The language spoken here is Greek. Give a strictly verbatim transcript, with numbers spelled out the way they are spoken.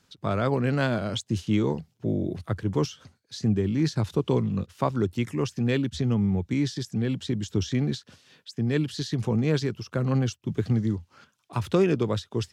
παράγουν ένα στοιχείο που ακριβώς συντελεί σε αυτό τον φαύλο κύκλο, στην έλλειψη νομιμοποίησης, στην έλλειψη εμπιστοσύνης, στην έλλειψη συμφωνίας για τους κανόνες του παιχνιδιού. Αυτό είναι το βασικό